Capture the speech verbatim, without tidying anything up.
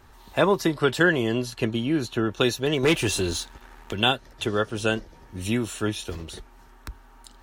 Hamilton quaternions can be used to replace many matrices, but not to represent view frustums.